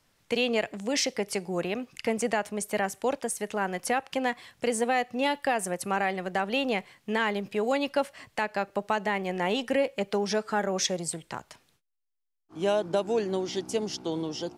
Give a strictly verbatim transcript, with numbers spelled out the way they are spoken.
Тренер высшей категории, кандидат в мастера спорта Светлана Тяпкина призывает не оказывать морального давления на олимпиоников, так как попадание на игры – это уже хороший результат. Я довольна уже тем, что он уже